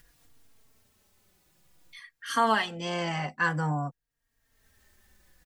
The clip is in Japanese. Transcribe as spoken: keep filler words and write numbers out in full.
ハワイね、あの、